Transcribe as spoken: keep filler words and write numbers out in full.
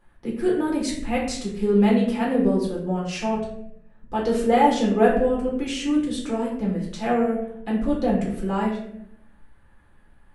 They could not expect to kill many cannibals with one shot, but the Flash and Redboard would be sure to strike them with terror and put them to flight.